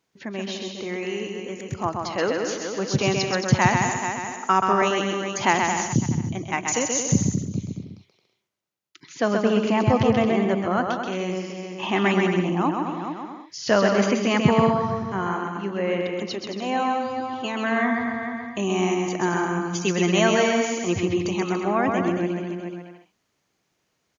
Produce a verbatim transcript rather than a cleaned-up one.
Information theory is called TOTE, which stands for Test, Operate, Test, and Exits. So the example given in the book is hammering a nail. So in this example, um, you would insert the nail, hammer, and um, see where the nail is. And if you need to hammer more, then you would